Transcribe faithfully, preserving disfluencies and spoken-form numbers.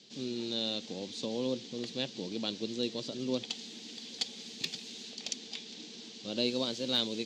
uhm, của hộp số luôn, con smart của cái bàn cuốn dây có sẵn luôn. Và đây các bạn sẽ làm một cái